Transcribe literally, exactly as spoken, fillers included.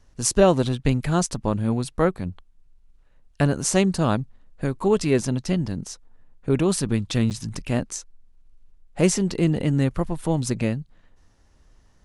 The spell that had been cast upon her was broken, and at the same time her courtiers and attendants, who had also been changed into cats, hastened in in their proper forms again,